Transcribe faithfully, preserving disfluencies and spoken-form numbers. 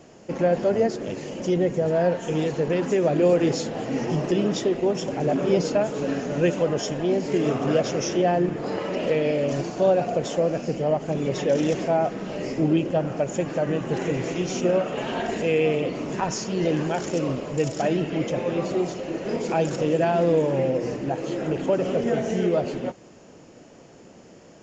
declaratorias tiene que haber evidentemente valores intrínsecos a la pieza, reconocimiento, identidad social. Eh, todas las personas que trabajan en la Ciudad Vieja ubican perfectamente este edificio. Eh, ha sido imagen del país muchas veces, ha integrado las mejores perspectivas